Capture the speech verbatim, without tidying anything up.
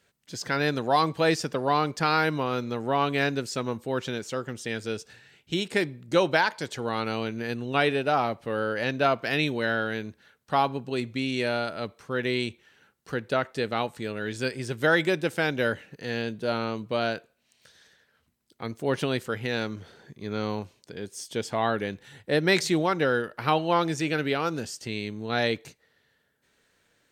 just kind of in the wrong place at the wrong time on the wrong end of some unfortunate circumstances. He could go back to Toronto and, and light it up, or end up anywhere and probably be a, a pretty productive outfielder. He's a, he's a very good defender, and um, but unfortunately for him, you know, it's just hard, and it makes you wonder, how long is he going to be on this team? Like,